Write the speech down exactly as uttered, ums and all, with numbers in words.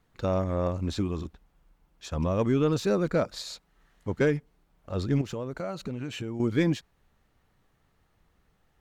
את הנשיאות הזאת. שמע רבי יהודה נשיאה וכעס. אוקיי? אז אם הוא שמע וכעס, כנראה שהוא הבין